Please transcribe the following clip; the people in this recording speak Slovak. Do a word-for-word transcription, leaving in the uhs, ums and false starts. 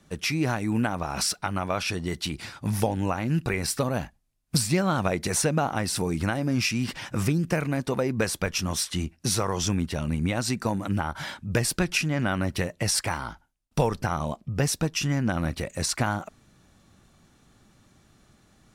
číhajú na vás a na vaše deti v online priestore? Vzdelávajte seba aj svojich najmenších v internetovej bezpečnosti zrozumiteľným jazykom na bezpečne na nete bodka es ká. Portál bezpečne na nete bodka es ká